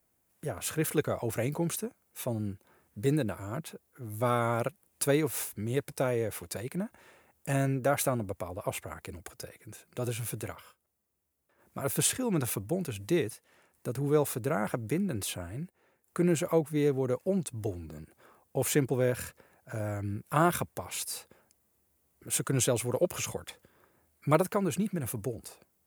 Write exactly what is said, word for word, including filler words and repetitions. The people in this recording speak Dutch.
ja, schriftelijke overeenkomsten van bindende aard, waar twee of meer partijen voor tekenen. En daar staan er bepaalde afspraken in opgetekend. Dat is een verdrag. Maar het verschil met een verbond is dit, dat hoewel verdragen bindend zijn, kunnen ze ook weer worden ontbonden. Of simpelweg um, aangepast. Ze kunnen zelfs worden opgeschort. Maar dat kan dus niet met een verbond.